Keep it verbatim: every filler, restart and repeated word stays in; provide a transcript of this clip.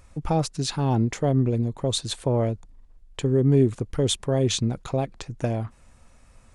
He passed his hand trembling across his forehead to remove the perspiration that collected there.